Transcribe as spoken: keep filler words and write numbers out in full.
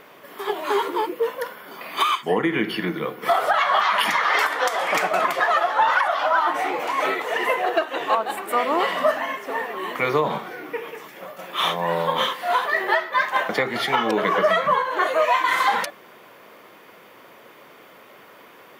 머리를 기르더라고요. 아 진짜로? 그래서 어 제가 그 친구 보고 그랬거든요.